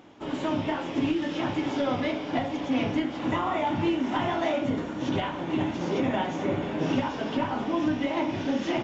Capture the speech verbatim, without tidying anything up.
Some custody, the captain saw me, hesitated, now I have been violated. Captain, here I say, the captain has won the day, the